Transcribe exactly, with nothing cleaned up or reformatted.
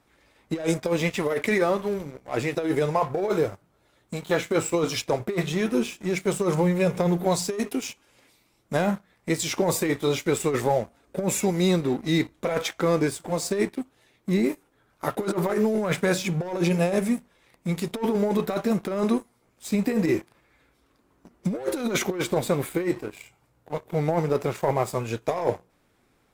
E aí então a gente vai criando um... A gente está vivendo uma bolha em que as pessoas estão perdidas e as pessoas vão inventando conceitos, né? Esses conceitos as pessoas vão consumindo e praticando esse conceito e a coisa vai numa espécie de bola de neve em que todo mundo está tentando se entender. Muitas das coisas que estão sendo feitas com o nome da transformação digital